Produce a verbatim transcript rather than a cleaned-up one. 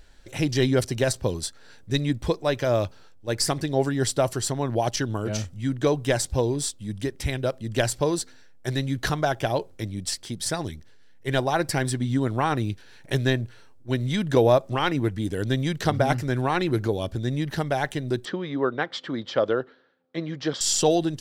Hey, Jay, you have to guest pose. Then you'd put like a like something over your stuff for someone watch your merch. Yeah. You'd go guest pose. You'd get tanned up. You'd guest pose. And then you'd come back out and you'd keep selling. And a lot of times it'd be you and Ronnie. And then when you'd go up, Ronnie would be there. And then you'd come mm-hmm. back and then Ronnie would go up. And then you'd come back and the two of you are next to each other. And you just sold into